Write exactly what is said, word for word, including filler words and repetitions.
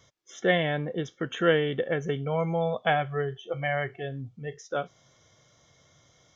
Stan is portrayed as a normal, average American mixed up.